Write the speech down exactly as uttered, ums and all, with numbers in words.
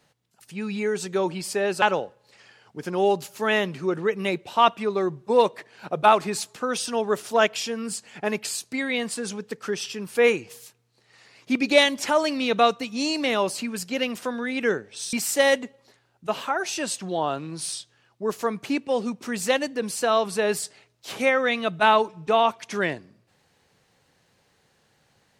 A few years ago, he says, battle with an old friend who had written a popular book about his personal reflections and experiences with the Christian faith. He began telling me about the emails he was getting from readers. He said the harshest ones were from people who presented themselves as caring about doctrine.